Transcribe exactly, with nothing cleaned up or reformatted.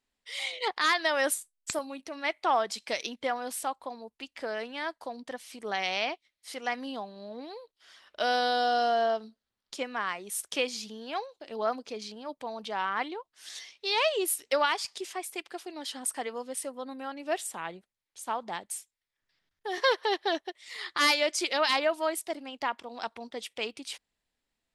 Ah, não, eu sou muito metódica, então eu só como picanha contra filé, filé mignon, ahn, que mais? Queijinho, eu amo queijinho, pão de alho. E é isso. Eu acho que faz tempo que eu fui numa churrascaria, eu vou ver se eu vou no meu aniversário. Saudades. Aí eu, te, eu- aí eu vou experimentar a pron- a ponta de peito e te